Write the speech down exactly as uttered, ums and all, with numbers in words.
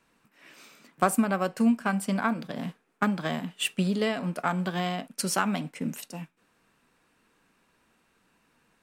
Was man aber tun kann, sind andere, andere Spiele und andere Zusammenkünfte.